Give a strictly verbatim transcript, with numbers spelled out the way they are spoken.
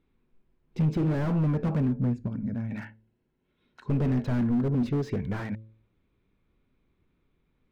จริงๆแล้วมันไม่ต้องเป็นนักเบสบอลก็ได้นะคุณเป็นอาจารย์คุณก็มีชื่อเสียงได้นะ